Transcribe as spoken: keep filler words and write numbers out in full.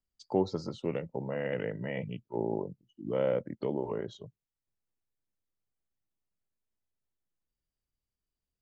cosas se suelen comer en México, en tu ciudad y todo eso?